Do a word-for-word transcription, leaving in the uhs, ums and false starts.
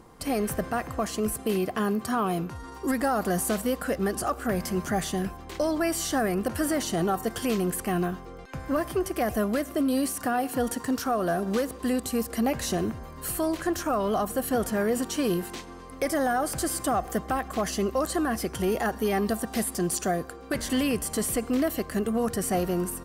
maintains the backwashing speed and time, regardless of the equipment's operating pressure, always showing the position of the cleaning scanner. Working together with the new Sky Filter controller with Bluetooth connection, full control of the filter is achieved. It allows to stop the backwashing automatically at the end of the piston stroke, which leads to significant water savings.